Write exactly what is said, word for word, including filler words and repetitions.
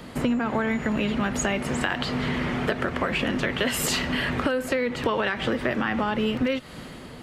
The thing about ordering from Asian websites is that the proportions are just closer to what would actually fit my body.